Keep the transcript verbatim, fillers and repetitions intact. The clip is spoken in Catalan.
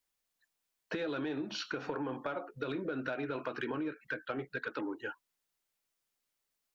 Té elements que formen part de l'Inventari del Patrimoni Arquitectònic de Catalunya.